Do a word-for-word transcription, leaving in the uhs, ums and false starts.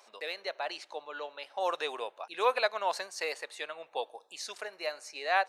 Se vende a París como lo mejor de Europa. Y luego que la conocen, se decepcionan un poco y sufren de ansiedad